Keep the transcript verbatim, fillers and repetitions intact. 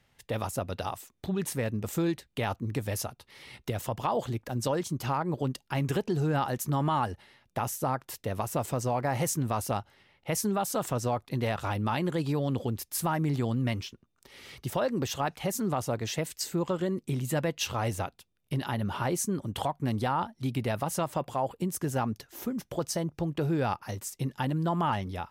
Der Wasserbedarf. Pools werden befüllt, Gärten gewässert. Der Verbrauch liegt an solchen Tagen rund ein Drittel höher als normal. Das sagt der Wasserversorger Hessenwasser. Hessenwasser versorgt in der Rhein-Main-Region rund zwei Millionen Menschen. Die Folgen beschreibt Hessenwasser-Geschäftsführerin Elisabeth Schreisat. In einem heißen und trockenen Jahr liege der Wasserverbrauch insgesamt fünf Prozentpunkte höher als in einem normalen Jahr.